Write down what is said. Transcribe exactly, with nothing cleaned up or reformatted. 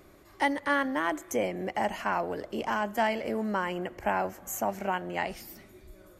Yn anad dim yr hawl i adael i'w maen prawf sofraniaeth.